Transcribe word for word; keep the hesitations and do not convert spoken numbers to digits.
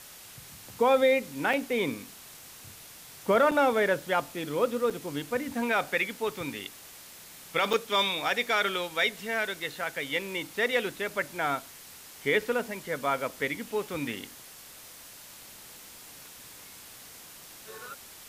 Covid nineteen corona virus వ్యాప్తి రోజు రోజుకు విపరీతంగా పెరిగిపోతుంది. ప్రభుత్వం, అధికారులు, వైద్య ఆరోగ్య శాఖ ఎన్ని చర్యలు చేపట్టినా కేసుల సంఖ్య బాగా పెరిగిపోతుంది.